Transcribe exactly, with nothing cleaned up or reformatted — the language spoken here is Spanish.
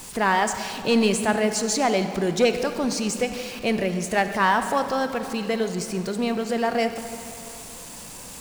en esta red social. El proyecto consiste en registrar cada foto de perfil de los distintos miembros de la red